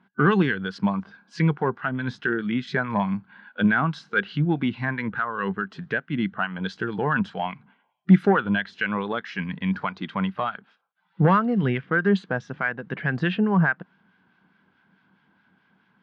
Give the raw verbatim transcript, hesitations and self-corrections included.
Earlier this month, Singapore Prime Minister Lee Hsien Loong announced that he will be handing power over to Deputy Prime Minister Lawrence Wong before the next general election in twenty twenty-five. Wong and Lee further specified that the transition will happen